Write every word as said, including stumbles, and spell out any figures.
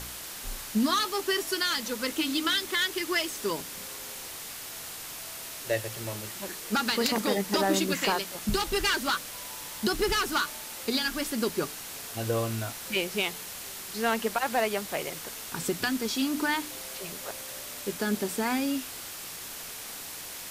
Nuovo personaggio, perché gli manca anche questo. Dai, facciamo va bene, let's go. Doppio cinque stelle. Doppio Kazuha. Doppio Kazuha. Eliana, questo è doppio. Madonna. Sì, sì. Ci sono anche Barbara e Yanfei dentro. A settantacinque. cinque. settantasei.